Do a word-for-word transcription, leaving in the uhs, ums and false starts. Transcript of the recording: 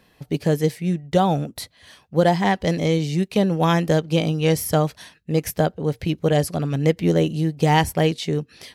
Because if you don't, what'll happen is you can wind up getting yourself mixed up with people that's going to manipulate you, gaslight you,